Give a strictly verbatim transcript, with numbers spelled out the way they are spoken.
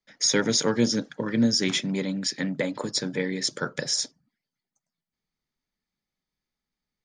Service organization meetings and banquets of various purpose.